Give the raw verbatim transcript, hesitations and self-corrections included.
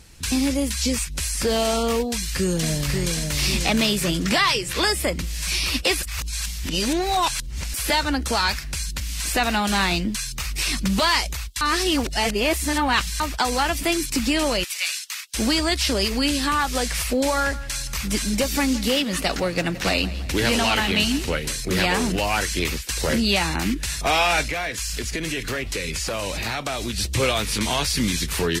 And it is just so good. good. Amazing. Guys, listen. It's seven o'clock, seven oh nine. But I have a lot of things to give away today. We literally, we have like four d- different games that we're going to play. We have you know a lot of games I mean? to play. We have yeah. a lot of games to play. Yeah. Uh, guys, it's going to be a great day. So how about we just put on some awesome music for you?